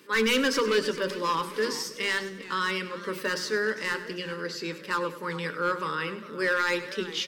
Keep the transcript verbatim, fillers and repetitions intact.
My name is Elizabeth Loftus, and I am a professor at the University of California, Irvine, where I teach